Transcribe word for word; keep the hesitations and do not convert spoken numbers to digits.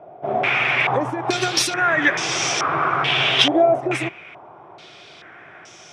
Et c'est Adam Soleil qui vient inscrire son